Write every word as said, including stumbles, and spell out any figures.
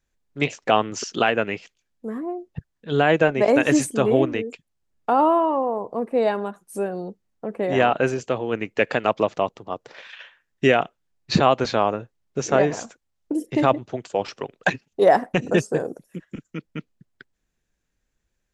Nicht ganz, leider nicht. Nein? Leider nicht. Nein, es Welches ist der Lebens? Honig. Oh, okay, ja, macht Sinn. Okay, Ja, ja. es ist der Honig, der kein Ablaufdatum hat. Ja, schade, schade. Das Ja. heißt, ich habe einen Punkt Vorsprung. Ja, das stimmt.